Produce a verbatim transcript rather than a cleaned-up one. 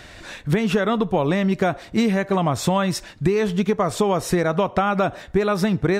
Vem gerando polêmica e reclamações desde que passou a ser adotada pelas empresas